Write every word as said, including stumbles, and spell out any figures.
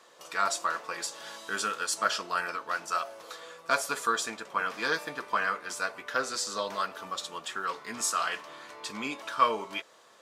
gas fireplace, there's a, a special liner that runs up. That's the first thing to point out. The other thing to point out is that because this is all non-combustible material inside, to meet code, we